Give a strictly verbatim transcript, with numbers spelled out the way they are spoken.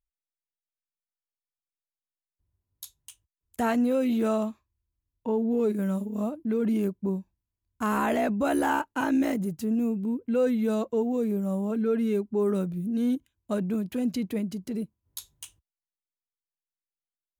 Ta ni ó yọ owó ìrànwọ́ lórí epo? Ààrẹ Bọ́lá Ahmed Tinubu ló yọ owó ìrànwọ́ lórí epo rọ̀bì ní ọdún twenty twenty-three.